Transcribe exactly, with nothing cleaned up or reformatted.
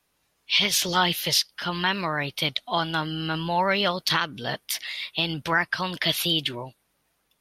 His life is commemorated on a memorial tablet in Brecon Cathedral.